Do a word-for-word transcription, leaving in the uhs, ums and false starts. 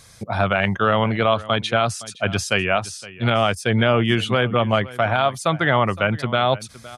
I have anger I want to get off my chest, I just say yes. You know, I say no usually, but I'm like, if I have something I want to vent about,